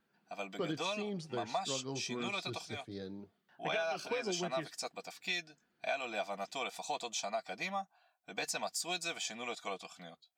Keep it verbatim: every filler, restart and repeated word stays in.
אבל בגדול ממש שינו לו את התוכניות. הוא היה אחרי איזה שנה וקצת בתפקיד, היה לו להבנתו לפחות עוד שנה קדימה, ובעצם עצרו את זה ושינו לו את כל התוכניות.